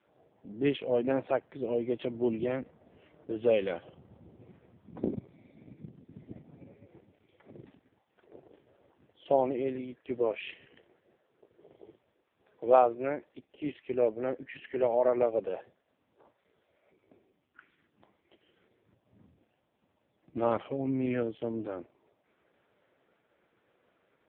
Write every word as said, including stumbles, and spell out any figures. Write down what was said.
besh oydan sakkiz oygacha bo'lgan bezaylar. Soni ellik ikki bosh. Vazni ikki yuz kilo bilan uch yuz kilo oralig'ida. Narxi o'n million so'mdan.